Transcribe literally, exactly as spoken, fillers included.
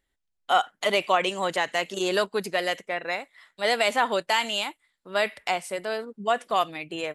Recording हो जाता है कि ये लोग कुछ गलत कर रहे हैं। मतलब ऐसा होता नहीं है, बट ऐसे तो बहुत कॉमेडी है।